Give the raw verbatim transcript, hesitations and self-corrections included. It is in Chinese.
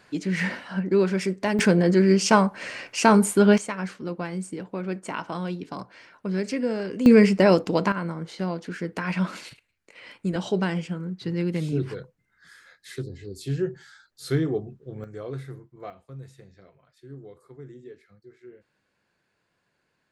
也就是如果说是单纯的就是上上司和下属的关系，或者说甲方和乙方，我觉得这个利润是得有多大呢？需要就是搭上你的后半生，觉得有点离谱。是的，是的，是的。其实，所以我们我们聊的是晚婚的现象嘛。其实我可不可以理解成就是